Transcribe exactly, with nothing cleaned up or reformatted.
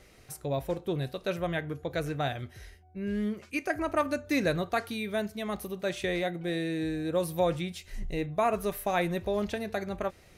z koła fortuny, to też wam jakby pokazywałem. I tak naprawdę tyle, no taki event, nie ma co tutaj się jakby rozwodzić, bardzo fajny, połączenie tak naprawdę